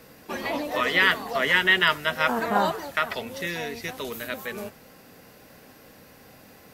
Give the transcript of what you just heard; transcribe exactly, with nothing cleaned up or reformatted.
ขออนุญาตขออนุญาตแนะนำนะครับครับผมชื่อชื่อตูนนะครับเป็น